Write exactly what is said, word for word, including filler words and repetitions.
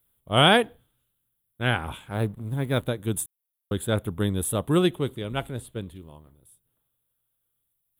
All right? Now, I, I got that good stuff. I have to bring this up really quickly. I'm not going to spend too long on this.